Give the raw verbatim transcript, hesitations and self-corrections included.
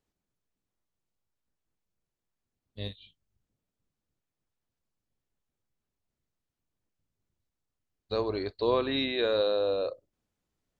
ماشي. دوري ايطالي. آه